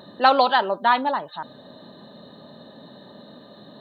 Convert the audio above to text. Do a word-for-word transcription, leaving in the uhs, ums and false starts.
แล้วลดอะลดได้เมื่อไหร่คะ